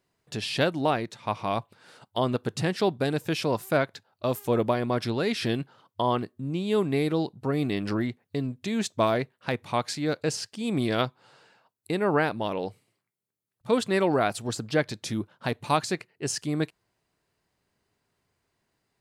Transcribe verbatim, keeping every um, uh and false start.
to shed light, haha, on the potential beneficial effect of photobiomodulation on neonatal brain injury induced by hypoxia ischemia in a rat model. Postnatal rats were subjected to hypoxic ischemic